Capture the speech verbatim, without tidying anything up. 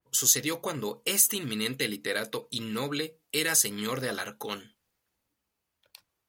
sucedió cuando este eminente literato y noble era señor de Alarcón.